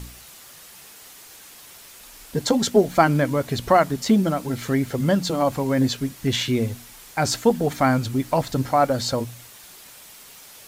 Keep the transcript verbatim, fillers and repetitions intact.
The TalkSport Fan Network is proudly teaming up with Free for Mental Health Awareness Week this year. As football fans, we often pride ourselves